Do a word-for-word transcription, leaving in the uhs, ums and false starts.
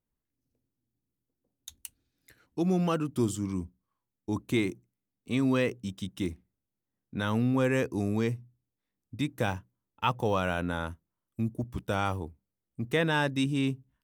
Ụmụ mmadụ tozuru oke inwe ikike na nnwere onwe dịka a kọwara na nkwupụta ahụ, nke na-adịghị